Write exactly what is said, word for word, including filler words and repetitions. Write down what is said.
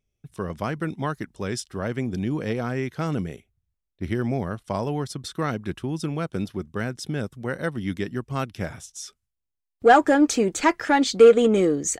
for a vibrant marketplace driving the new A I economy. To hear more, follow or subscribe to Tools and Weapons with Brad Smith wherever you get your podcasts. Welcome to TechCrunch Daily News,